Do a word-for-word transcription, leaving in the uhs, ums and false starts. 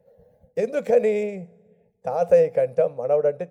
ఎందుకని? తాతయ్య కంట మనవడంటే